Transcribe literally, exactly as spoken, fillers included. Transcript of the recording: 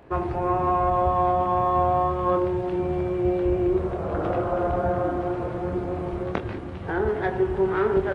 أم حسبتم أن